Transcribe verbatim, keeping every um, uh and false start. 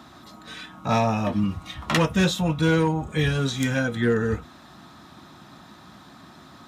Um, what this will do is you have your